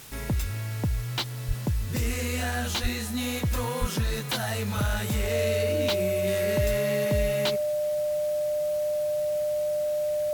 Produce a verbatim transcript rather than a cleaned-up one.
Вея жизни прожитой моей.